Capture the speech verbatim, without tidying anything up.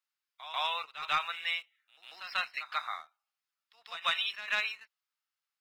और खुदावन ने मूसा से कहा, तू बनी इस्राएल